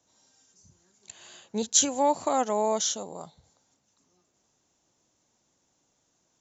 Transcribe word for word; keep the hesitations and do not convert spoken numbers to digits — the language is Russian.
ничего хорошего